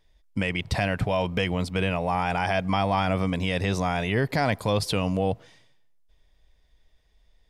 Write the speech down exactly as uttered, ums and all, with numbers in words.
maybe ten or twelve big ones, but in a line. I had my line of them and he had his line. You're kind of close to them. Well,